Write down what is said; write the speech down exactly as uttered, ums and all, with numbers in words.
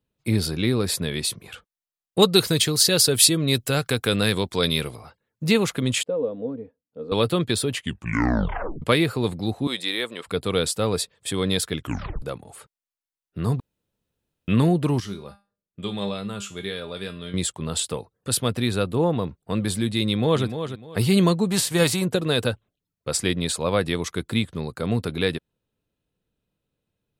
и злилась на весь мир. Отдых начался совсем не так, как она его планировала. Девушка мечтала о море, о золотом песочке, поехала в глухую деревню, в которой осталось всего несколько домов. Но, ну, дружила, думала она, швыряя оловянную миску на стол. Посмотри за домом, он без людей не может, не может, а я не могу без связи интернета. Последние слова девушка крикнула кому-то, глядя